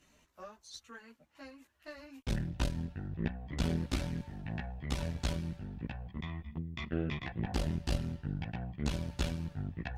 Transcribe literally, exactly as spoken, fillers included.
astray. Hey, hey.